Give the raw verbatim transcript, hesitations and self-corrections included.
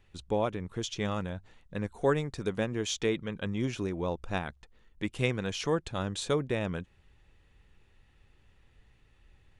was bought in Christiania, and according to the vendor's statement unusually well packed, became in a short time so damaged